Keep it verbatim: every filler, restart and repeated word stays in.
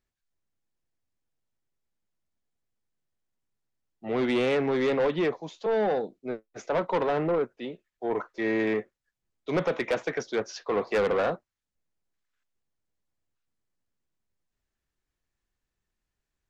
Muy bien, muy bien. Oye, justo me estaba acordando de ti porque tú me platicaste que estudiaste psicología, ¿verdad?